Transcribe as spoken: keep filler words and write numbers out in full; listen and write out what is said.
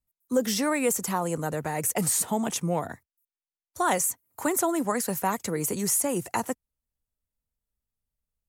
luxurious Italian leather bags, and so much more. Plus, Quince only works with factories that use safe, ethical